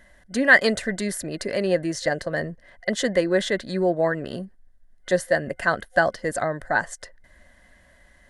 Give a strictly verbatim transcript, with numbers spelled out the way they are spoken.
Do not introduce me to any of these gentlemen, and should they wish it, you will warn me." Just then the Count felt his arm pressed.